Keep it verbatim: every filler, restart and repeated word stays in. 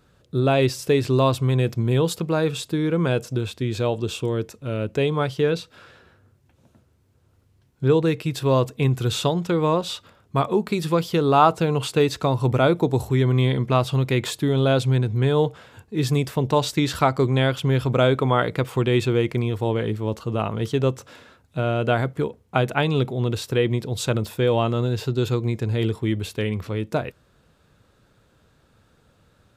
lijst steeds last minute mails te blijven sturen met dus diezelfde soort uh, themaatjes. Wilde ik iets wat interessanter was, maar ook iets wat je later nog steeds kan gebruiken op een goede manier. In plaats van, oké, okay, ik stuur een last minute mail, is niet fantastisch, ga ik ook nergens meer gebruiken, maar ik heb voor deze week in ieder geval weer even wat gedaan. Weet je, dat, uh, daar heb je uiteindelijk onder de streep niet ontzettend veel aan. Dan is het dus ook niet een hele goede besteding van je tijd.